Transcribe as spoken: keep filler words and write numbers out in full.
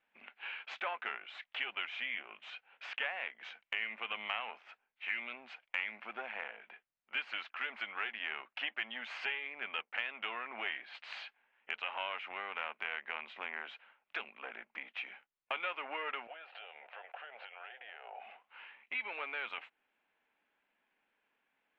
Stalkers kill their shields. Skags aim for the mouth. Humans aim for the head. This is Crimson Radio, keeping you sane in the Pandoran wastes. It's a harsh world out there, gunslingers. Don't let it beat you. Another word of wisdom from Crimson Radio. Even when there's a